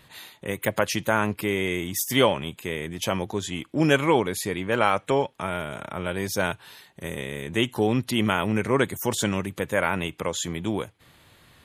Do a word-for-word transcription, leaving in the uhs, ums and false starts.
eh, capacità anche istrioniche, diciamo così. Un errore si è rivelato eh, alla resa eh, dei conti, ma un errore che forse non ripeterà nei prossimi due.